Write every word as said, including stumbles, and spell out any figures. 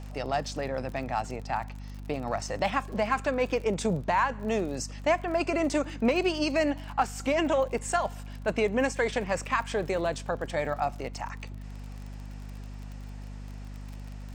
the alleged leader of the Benghazi attack, being arrested. They have they have to make it into bad news. They have to make it into maybe even a scandal itself that the administration has captured the alleged perpetrator of the attack.